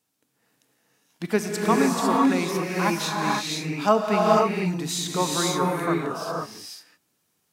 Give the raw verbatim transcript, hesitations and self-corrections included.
Because it's coming to a place of actually helping you discover your purpose.